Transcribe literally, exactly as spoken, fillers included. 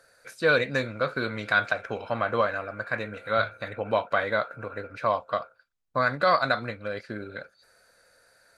texture นิดนึงก็คือมีการใส่ถั่วเข้ามาด้วยนะแล้วแมคคาเดเมียก็อย่างที่ผมบอกไปก็ถั่วที่ผมชอบก็เพราะงั้นก็อันดับหนึ่งเลยคือ